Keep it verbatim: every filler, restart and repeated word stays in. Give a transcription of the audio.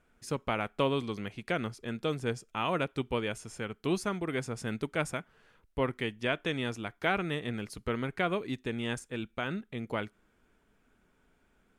hizo para todos los mexicanos. Entonces, ahora tú podías hacer tus hamburguesas en tu casa porque ya tenías la carne en el supermercado y tenías el pan en cualquier